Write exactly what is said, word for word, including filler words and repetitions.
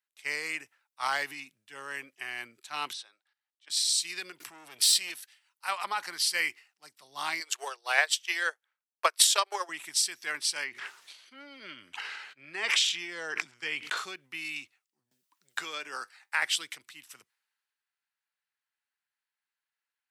Cade, Ivey, Duren, and Thompson. Just see them improve and see if, I, I'm not going to say like the Lions were last year, but somewhere where you can sit there and say, hmm, next year they could be good or actually compete for the